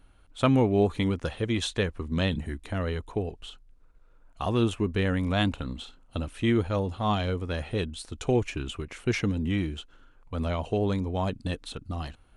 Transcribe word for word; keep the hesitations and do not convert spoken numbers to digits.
Some were walking with the heavy step of men who carry a corpse. Others were bearing lanterns, and a few held high over their heads the torches which fishermen use when they are hauling the white nets at night.